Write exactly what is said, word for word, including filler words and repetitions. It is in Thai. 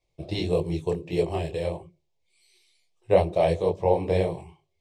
ที่ก็มีคนเตรียมให้แล้วร่างกายก็พร้อมแล้ว